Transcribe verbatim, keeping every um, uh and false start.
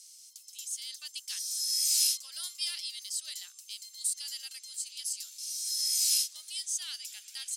Dice el Vaticano. Colombia y Venezuela en busca de la reconciliación. Comienza a decantarse